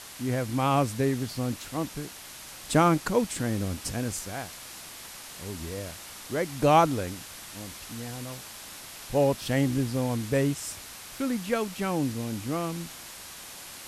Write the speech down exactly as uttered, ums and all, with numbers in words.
You have Miles Davis on trumpet, John Coltrane on tenor sax. Oh yeah. Greg Godling on piano, Paul Chambers on bass, Philly Joe Jones on drums,